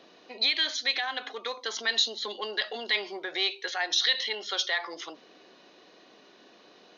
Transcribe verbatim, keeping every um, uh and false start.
Jedes vegane Produkt, das Menschen zum Umdenken bewegt, ist ein Schritt hin zur Stärkung von